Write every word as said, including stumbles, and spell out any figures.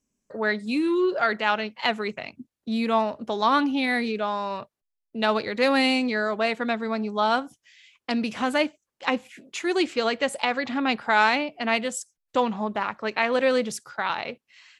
where you are doubting everything. You don't belong here. You don't know what you're doing. You're away from everyone you love. And because I, I truly feel like this every time I cry, and I just don't hold back. Like I literally just cry